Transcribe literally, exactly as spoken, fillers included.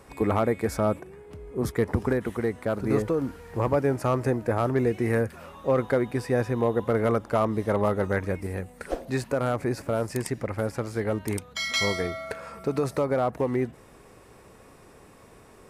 कुल्हाड़े के साथ उसके टुकड़े टुकड़े कर दिए। दोस्तों मोहब्बत इंसान से इम्तिहान भी लेती है और कभी किसी ऐसे मौके पर गलत काम भी करवा कर बैठ जाती है, जिस तरह इस फ्रांसीसी प्रोफेसर से गलती हो गई। तो दोस्तों अगर आपको उम्मीद